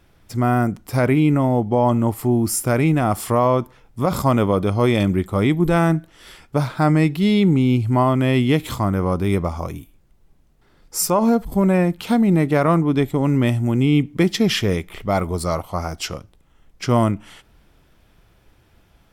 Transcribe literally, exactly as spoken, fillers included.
مندترین و با نفوذترین افراد و خانواده های امریکایی بودند و همگی میهمان یک خانواده بهایی. صاحب خونه کمی نگران بوده که اون مهمونی به چه شکل برگزار خواهد شد، چون